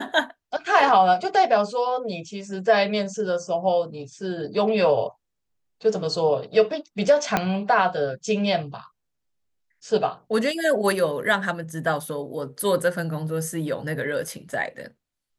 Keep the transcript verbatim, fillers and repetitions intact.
那太好了，就代表说你其实，在面试的时候你是拥有，就怎么说，有比比较强大的经验吧，是吧？我觉得因为我有让他们知道说我做这份工作是有那个热情在的。